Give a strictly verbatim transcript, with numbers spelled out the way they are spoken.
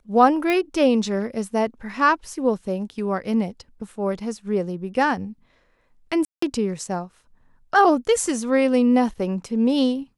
One great danger is that perhaps you will think you are in it before it has really begun, and say to yourself, "Oh, this is really nothing to me."